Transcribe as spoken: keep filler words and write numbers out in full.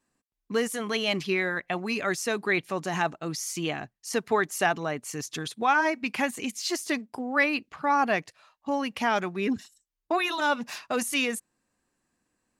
Liz and Leanne here, and we are so grateful to have OSEA support Satellite Sisters. Why? Because it's just a great product. Holy cow, do we, we love OSEA's